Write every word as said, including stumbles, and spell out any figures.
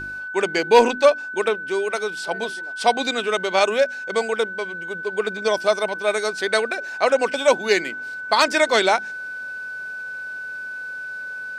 गोटे व्यवहृत गोटे जो गोटा सब सबुदिन जो व्यवहार हुए और गोटे गोटे दिन रथयात्रा पत्र से गोटे गोटे मोटे जो हुए पाँच कहला